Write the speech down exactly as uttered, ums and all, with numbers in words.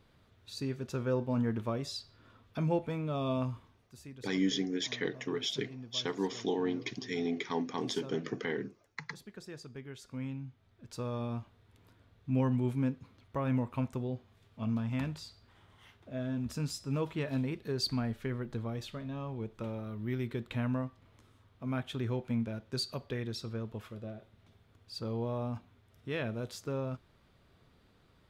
see if it's available on your device. I'm hoping uh, to see this. By using this characteristic, several fluorine-containing compounds have been prepared. Just because it has a bigger screen, it's a uh, more movement, probably more comfortable on my hands. And since the Nokia N eight is my favorite device right now with a really good camera, I'm actually hoping that this update is available for that. So uh, yeah, that's the